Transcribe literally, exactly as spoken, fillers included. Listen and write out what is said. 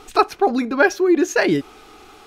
That's probably the best way to say it.